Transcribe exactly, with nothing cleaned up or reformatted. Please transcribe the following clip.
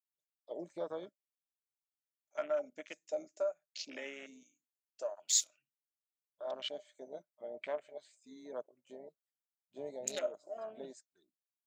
اقول كده طيب. انا البيك التالتة كلاي تومسون. انا شايف كده، انا كان في ناس كتير هتقول جيمي جيمي جميل بس بلايز كلاي.